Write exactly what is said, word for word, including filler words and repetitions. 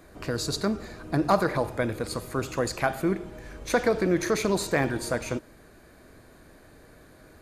care system and other health benefits of First Choice cat food, check out the nutritional standards section